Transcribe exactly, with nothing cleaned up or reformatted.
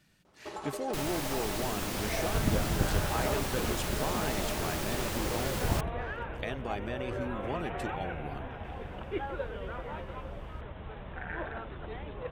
Before World War One, the shotgun was an item that was prized by many who owned one, and by many who wanted to own one.